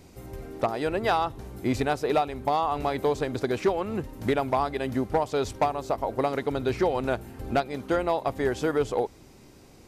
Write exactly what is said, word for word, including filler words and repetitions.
Tayo na niya, isinasailalim pa ang mga ito sa investigasyon bilang bahagi ng due process para sa kaukulang rekomendasyon ng Internal Affairs Service o